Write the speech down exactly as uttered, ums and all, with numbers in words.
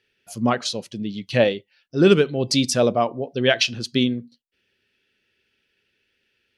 for Microsoft in the U K. A little bit more detail about what the reaction has been.